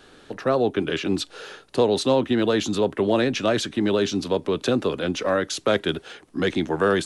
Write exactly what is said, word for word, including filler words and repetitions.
Travel conditions. Total snow accumulations of up to one inch and ice accumulations of up to a tenth of an inch are expected, making for very